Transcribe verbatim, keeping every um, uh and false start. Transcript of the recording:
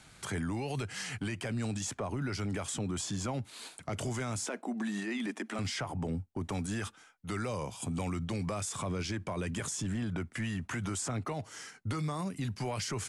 très lourde. Les camions disparus, le jeune garçon de six ans a trouvé un sac oublié. Il était plein de charbon, autant dire de l'or, dans le Donbass ravagé par la guerre civile depuis plus de cinq ans. Demain, il pourra chauffer